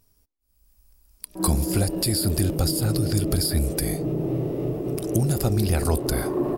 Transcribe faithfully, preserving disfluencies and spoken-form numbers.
Con flashes del pasado y del presente. Una familia rota